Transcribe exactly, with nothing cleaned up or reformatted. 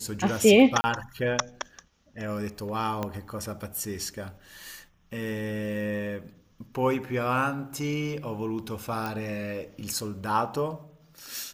su Ah Jurassic sì? Park e ho detto wow, che cosa pazzesca. E poi più avanti ho voluto fare il soldato